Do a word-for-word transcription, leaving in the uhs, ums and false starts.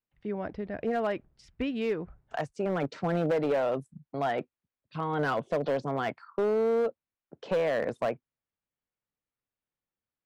if you want to know. You know, like, just be you. I've seen like twenty videos, like, calling out filters. I'm like, who cares? Like,